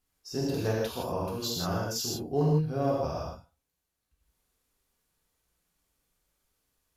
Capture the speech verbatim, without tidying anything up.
sind Elektroautos nahezu unhörbar.